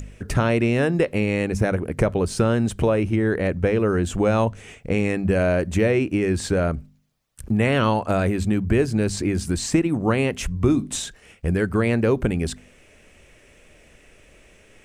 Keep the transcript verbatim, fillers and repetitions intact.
tight end, and has had a, a couple of sons play here at Baylor as well. And uh, Jay is uh, now, uh, his new business is the City Ranch Boots, and their grand opening is